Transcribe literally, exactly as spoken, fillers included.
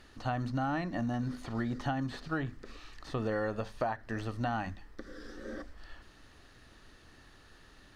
times nine, and then three times three. So there are the factors of nine.